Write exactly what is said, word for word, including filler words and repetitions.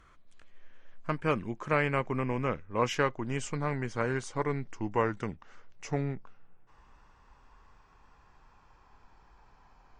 한편 우크라이나군은 오늘 러시아군이 순항미사일 서른두 발 등 총